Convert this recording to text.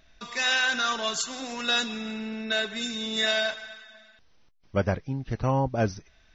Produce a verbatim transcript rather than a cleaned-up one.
كان رسولا نبیا. و در این کتاب از